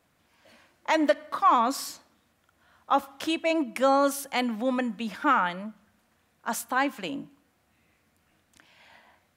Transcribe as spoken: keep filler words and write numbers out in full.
And the costs of keeping girls and women behind are stifling.